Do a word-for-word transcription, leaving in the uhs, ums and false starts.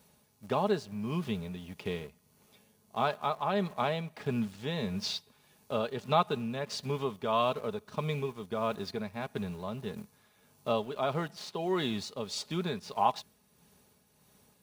God is moving in the U K. I, I, I'm, I am convinced, uh, if not the next move of God or the coming move of God is going to happen in London. Uh, we, I heard stories of students, Oxford,